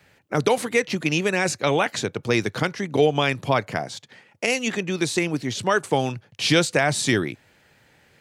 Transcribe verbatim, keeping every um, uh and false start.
Now, don't forget, you can even ask Alexa to play the Country Gold Mine podcast. And you can do the same with your smartphone. Just ask Siri.